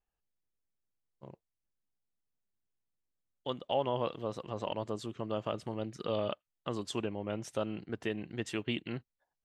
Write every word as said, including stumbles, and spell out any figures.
Ja. Und auch noch, was, was auch noch dazu kommt, einfach als Moment, äh, also zu dem Moment, dann mit den Meteoriten.